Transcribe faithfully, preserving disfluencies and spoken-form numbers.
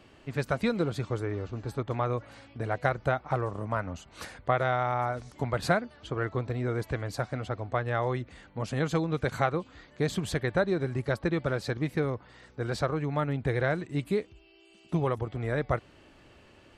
Manifestación de los hijos de Dios, un texto tomado de la carta a los romanos. Para conversar sobre el contenido de este mensaje nos acompaña hoy Monseñor Segundo Tejado, que es subsecretario del Dicasterio para el Servicio del Desarrollo Humano Integral y que tuvo la oportunidad de participar